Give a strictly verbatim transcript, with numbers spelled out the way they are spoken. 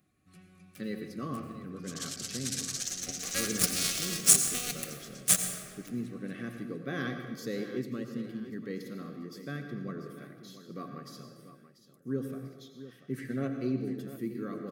And if it's not, then we're going to have to change it. We're going to have to change how we think about ourselves, which means we're going to have to go back and say, is my thinking here based on obvious fact, and what are the facts about myself? Real facts. If you're not able to figure out what